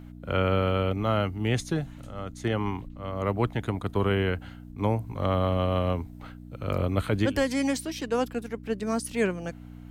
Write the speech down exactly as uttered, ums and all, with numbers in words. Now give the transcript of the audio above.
э, на месте э, тем э, работникам, которые, ну, э, э, находились... Это отдельный случай, да, вот, который продемонстрирован